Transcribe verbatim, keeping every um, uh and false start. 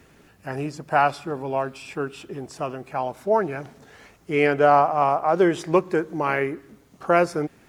And he's a pastor of a large church in Southern California. And uh, uh, others looked at my presence